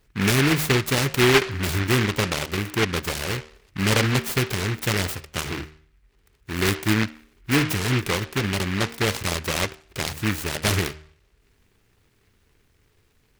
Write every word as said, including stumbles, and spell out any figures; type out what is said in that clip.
میں نے سوچا کہ مہنگے متبادل کے بجائے مرمت سے کام چلا سکتا ہوں، لیکن یہ جان کر کہ مرمت کے اخراجات کافی زیادہ ہیں